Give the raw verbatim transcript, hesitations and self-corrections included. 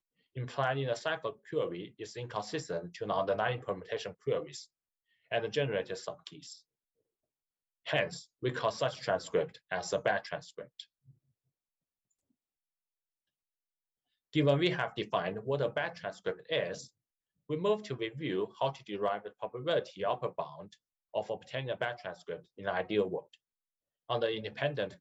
implying the cycled query is inconsistent to the underlying permutation queries and generated some keys. Hence, we call such transcript as a bad transcript. Given we have defined what a bad transcript is, we move to review how to derive the probability upper bound of obtaining a bad transcript in an ideal world under independent